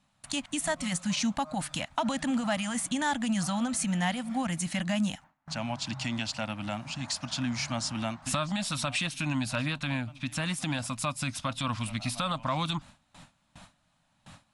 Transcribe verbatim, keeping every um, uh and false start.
и соответствующей упаковки. Об этом говорилось и на организованном семинаре в городе Фергане. Совместно с общественными советами, специалистами Ассоциации экспортеров Узбекистана проводим